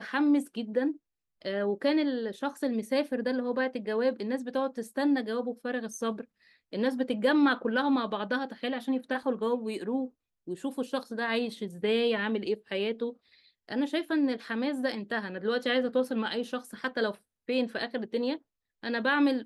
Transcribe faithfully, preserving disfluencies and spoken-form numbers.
متحمس جدا. آه، وكان الشخص المسافر ده اللي هو بعت الجواب، الناس بتقعد تستنى جوابه بفارغ الصبر. الناس بتتجمع كلها مع بعضها، تخيل، عشان يفتحوا الجواب ويقروه ويشوفوا الشخص ده عايش ازاي، عامل ايه في حياته. انا شايفه ان الحماس ده انتهى. انا دلوقتي عايزه اتواصل مع اي شخص حتى لو فين في اخر الدنيا، انا بعمل